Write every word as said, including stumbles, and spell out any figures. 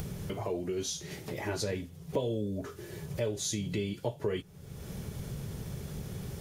holders. It has a bold L C D operating